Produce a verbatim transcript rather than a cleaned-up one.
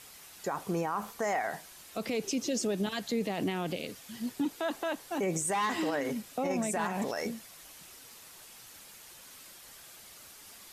Drop me off there. Okay, teachers would not do that nowadays. Exactly. Oh, exactly.